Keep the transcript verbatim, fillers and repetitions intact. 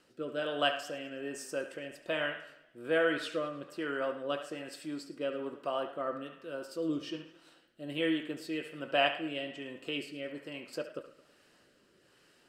built out of Lexan. It is uh, transparent, very strong material, and the Lexan is fused together with a polycarbonate uh, solution. And here you can see it from the back of the engine, encasing everything except the